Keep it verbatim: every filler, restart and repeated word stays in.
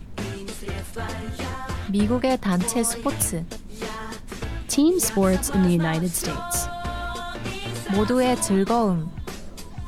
미국의 단체 스포츠. Team sports in the United States. 모두의 즐거움.